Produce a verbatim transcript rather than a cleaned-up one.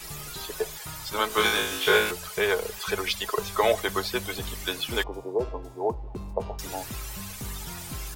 Ça doit me poser des challenges très, euh, très logistiques, ouais. C'est comment on fait bosser deux équipes les unes à côté des autres dans un bureau qui n'est pas forcément